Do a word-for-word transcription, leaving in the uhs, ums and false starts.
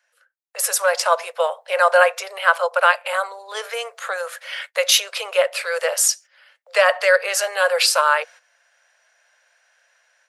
This is what I tell people, you know, that I didn't have hope, but I am living proof that you can get through this, that there is another side.